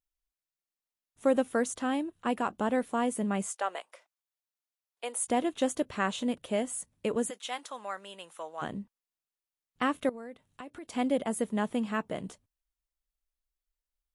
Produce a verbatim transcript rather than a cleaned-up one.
For the first time, I got butterflies in my stomach. Instead of just a passionate kiss, it was a gentle, more meaningful one. Afterward, I pretended as if nothing happened.